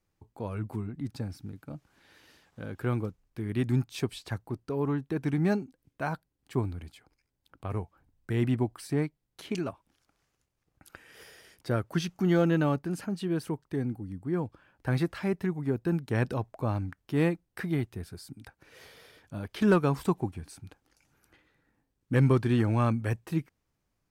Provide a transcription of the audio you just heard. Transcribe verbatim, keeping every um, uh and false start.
얼굴 있지 않습니까? 에, 그런 것들이 눈치 없이 자꾸 떠오를 때 들으면 딱 좋은 노래죠. 바로 베이비복스의 킬러. 자, 구십구 년에 나왔던 삼 집에 수록된 곡이고요. 당시 타이틀곡이었던 Get Up과 함께 크게 히트했었습니다. 아, 킬러가 후속곡이었습니다. 멤버들이 영화 매트릭스